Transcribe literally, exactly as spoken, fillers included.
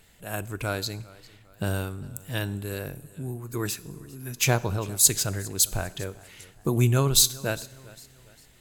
advertising. Um, and uh, there was, the chapel held in six hundred, it was packed out. But we noticed that